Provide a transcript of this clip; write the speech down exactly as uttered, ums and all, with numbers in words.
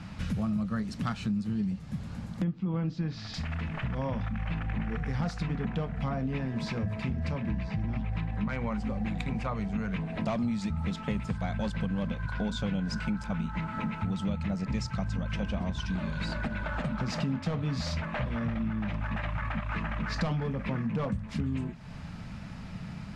one of my greatest passions, really. Influences, oh, it has to be the dub pioneer himself, King Tubby's, you know. The main one has got to be King Tubby's, really. Dub music was created by Osborne Roddick, also known as King Tubby, who was working as a disc cutter at Treasure House Studios. Because King Tubby's um, stumbled upon dub through